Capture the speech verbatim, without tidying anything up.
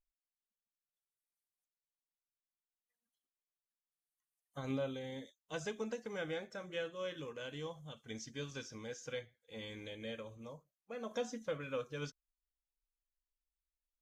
Ándale, haz de cuenta que me habían cambiado el horario a principios de semestre, en enero, ¿no? Bueno, casi febrero, ya ves.